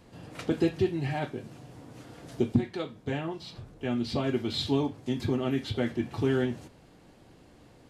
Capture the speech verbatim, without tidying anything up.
But that didn't happen. The pickup bounced down the side of a slope into an unexpected clearing.